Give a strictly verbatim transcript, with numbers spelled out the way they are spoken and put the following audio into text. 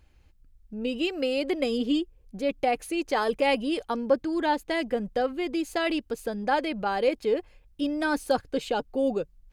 मिगी मेद नेईं ही जे टैक्सी चालकै गी अम्बत्तूर आस्तै गंतव्य दी साढ़ी पसंदा दे बारे च इन्ना सख्त शक्क होग।